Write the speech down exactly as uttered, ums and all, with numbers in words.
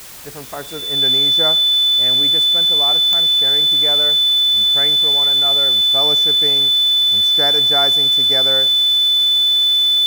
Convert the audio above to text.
different parts of Indonesia, and we just spent a lot of time sharing together and praying for one another and fellowshipping and strategizing together.